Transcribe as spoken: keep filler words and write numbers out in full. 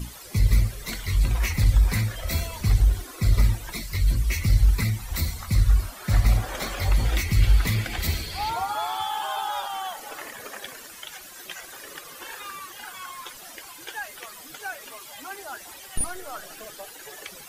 何がある？